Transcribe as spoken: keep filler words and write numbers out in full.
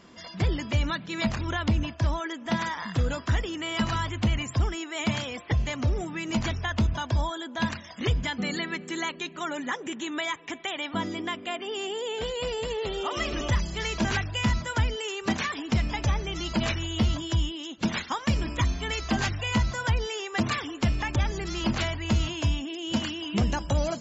दिल देवा किवें पूरा भी नहीं तोड़दा दूरों खड़ी ने आवाज तेरी सुनी वे सत्ते मुंह भी नहीं जट्टा तू तां बोलदा रिजा दिल विच लैके कोलों लंघ गई मैं अख तेरे वल ना करी ओ मैनू चकड़ी तो लगे तू वैली मैं ताही जट्टा गल नहीं करी ओ मैनू चकड़ी तो लगे तू वैली मैं ताही जट्टा गल नहीं करी मुंडा